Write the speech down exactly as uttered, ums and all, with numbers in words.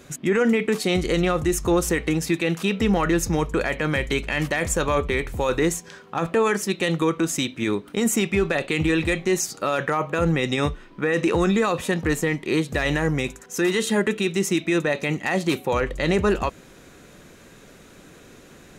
You don't need to change any of these core settings. You can keep the modules mode to automatic, and that's about it for this. Afterwards we can go to C P U. In C P U backend you'll get this uh, drop down menu where the only option present is dynamic. So you just have to keep the C P U backend as default, enable op